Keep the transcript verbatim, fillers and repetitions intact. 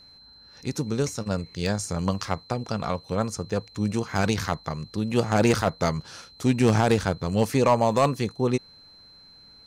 Itu beliau senantiasa mengkhatamkan Al-Quran setiap tujuh hari khatam, tujuh hari khatam, tujuh hari khatam. Wa fi Ramadan fi kulli